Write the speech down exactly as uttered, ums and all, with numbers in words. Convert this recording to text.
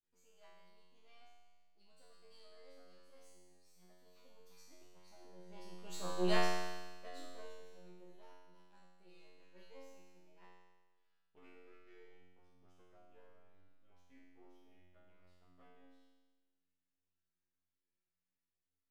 que grandes mítines y mucho contenido en redes donde a veces se reflejan muchas críticas, ¿sabes? A veces incluso algunas me ha resultado especialmente dura la parte de redes en general. Bueno, porque por supuesto cambiaron los tiempos, eh, también las campañas